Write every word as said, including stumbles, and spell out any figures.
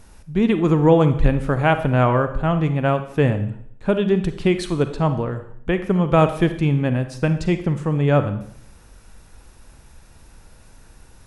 Beat it with a rolling pin for half an hour, pounding it out thin. Cut it into cakes with a tumbler. Bake them about fifteen minutes, then take them from the oven.